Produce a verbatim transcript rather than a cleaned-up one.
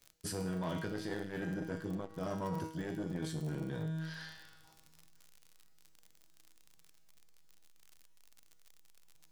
sanırım arkadaş evlerinde takılmak daha mantıklıya dönüyor sanırım yani.